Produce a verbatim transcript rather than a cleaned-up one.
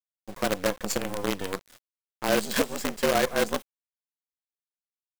quite a bit considering what we do. I was listening to, I, I was looking